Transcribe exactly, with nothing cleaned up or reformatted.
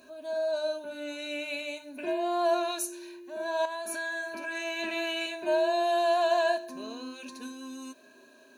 The wind blows hasn't really mattered to